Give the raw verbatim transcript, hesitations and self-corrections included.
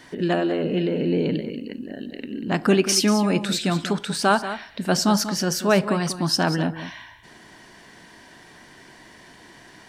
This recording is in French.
la, la, la, la, la collection et tout ce qui entoure tout ça, de façon à ce que ça soit éco-responsable.